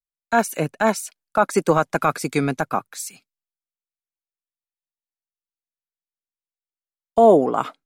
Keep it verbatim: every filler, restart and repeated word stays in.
S and S kaksituhattakaksikymmentäkaksi. Oula.